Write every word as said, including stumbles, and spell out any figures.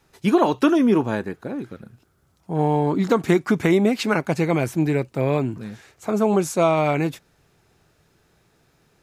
이건 어떤 의미로 봐야 될까요? 이거는. 어, 일단 배, 그 배임의 핵심은 아까 제가 말씀드렸던 네. 삼성물산의